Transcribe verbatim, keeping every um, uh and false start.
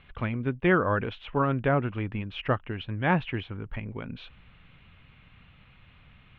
claimed that their artists were undoubtedly the instructors and masters of the penguins.